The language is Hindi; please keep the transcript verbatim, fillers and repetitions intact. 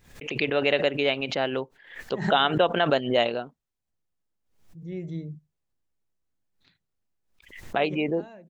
टिकट वगैरह करके जाएंगे चार लोग, तो काम तो अपना बन जाएगा। जी जी। भाई ये तो लेकिन ना